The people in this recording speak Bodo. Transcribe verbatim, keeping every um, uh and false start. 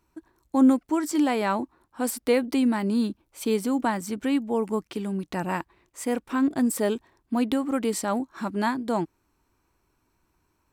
अनूपपुर जिल्लायाव हसदेव दैमानि सेजौ बाजिब्रै बर्ग किल'मिटारआ सेरफां ओनसोल मध्य प्रदेशआव हाबना दं।